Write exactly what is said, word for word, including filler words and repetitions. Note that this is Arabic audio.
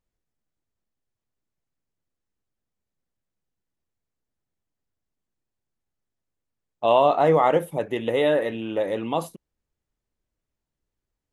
اه ايوه عارفها، دي اللي هي ال- المصنع.